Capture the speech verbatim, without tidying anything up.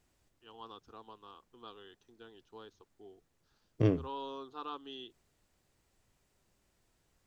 영화나 드라마나 음악을 굉장히 좋아했었고 음. 그런 사람이